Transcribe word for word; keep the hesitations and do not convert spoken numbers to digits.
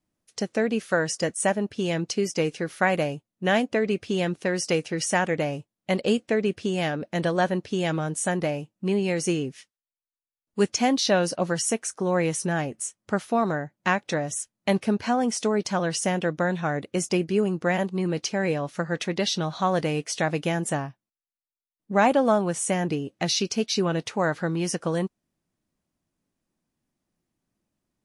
to thirty-first at seven p m Tuesday through Friday, nine thirty p m Thursday through Saturday, and eight thirty p m and eleven p m on Sunday, New Year's Eve. With ten shows over six glorious nights, performer, actress, and compelling storyteller Sandra Bernhard is debuting brand new material for her traditional holiday extravaganza. Ride along with Sandy as she takes you on a tour of her musical in